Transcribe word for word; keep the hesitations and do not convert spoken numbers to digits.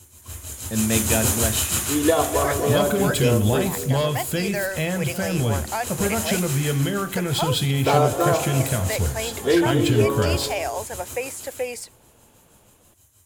And may God bless you. Welcome to Life, Love, Faith, and Family, a production of the American Association of Christian Counselors. I'm Jim Kress. Details of a face-to-face